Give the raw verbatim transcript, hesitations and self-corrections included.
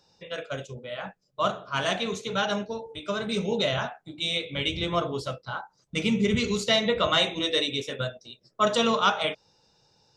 Finger खर्च हो गया, और हालांकि उसके बाद हमको रिकवर भी हो गया क्योंकि मेडिक्लेम और वो सब था, लेकिन फिर भी उस टाइम पे कमाई पूरे तरीके से बंद थी। और चलो आप